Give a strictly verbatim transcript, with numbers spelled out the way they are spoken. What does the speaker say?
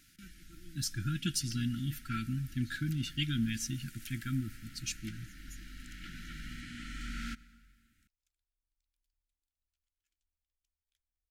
Es gehörte zu seinen Aufgaben, dem König regelmäßig auf der Gambe vorzuspielen.